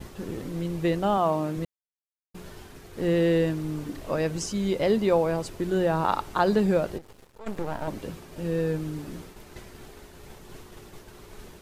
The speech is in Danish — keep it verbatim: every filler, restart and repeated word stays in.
mine venner og mine, øh, og jeg vil sige, at alle de år, jeg har spillet, jeg har aldrig hørt et ondt ord om det. Øh,